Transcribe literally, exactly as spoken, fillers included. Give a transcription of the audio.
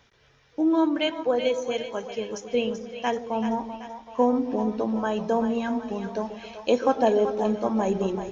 Un nombre puede ser cualquier string, tal como com punto my domain punto e j b punto my bin.